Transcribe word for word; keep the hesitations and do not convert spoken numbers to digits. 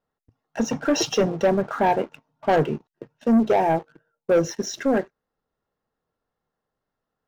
As a Christian democratic party, Fine Gael was historically